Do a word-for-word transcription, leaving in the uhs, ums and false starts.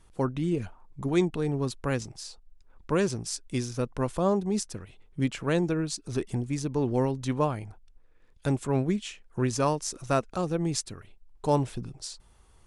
For dear, Gwynplaine was presence. Presence is that profound mystery which renders the invisible world divine, and from which results that other mystery, confidence.